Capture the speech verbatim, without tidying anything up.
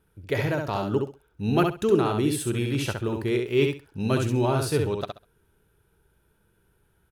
گہرا تعلق مٹّو نامی سریلی شکلوں کے ایک مجموعہ سے ہوتا